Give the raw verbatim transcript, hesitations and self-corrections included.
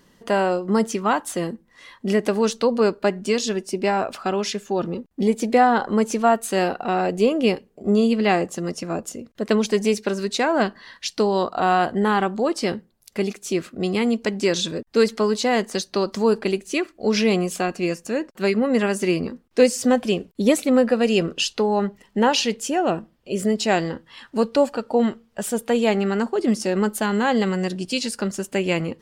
Это мотивация для того, чтобы поддерживать себя в хорошей форме. Для тебя мотивация а, деньги не является мотивацией, потому что здесь прозвучало, что а, на работе коллектив меня не поддерживает. То есть получается, что твой коллектив уже не соответствует твоему мировоззрению. То есть смотри, если мы говорим, что наше тело изначально, вот то, в каком состоянии мы находимся, эмоциональном, энергетическом состоянии,